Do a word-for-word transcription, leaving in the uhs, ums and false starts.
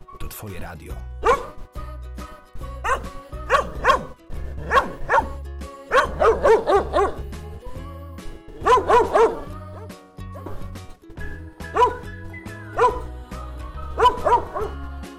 To twoje radio.